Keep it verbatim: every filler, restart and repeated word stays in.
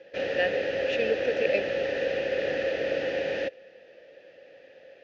Then she looked at it again.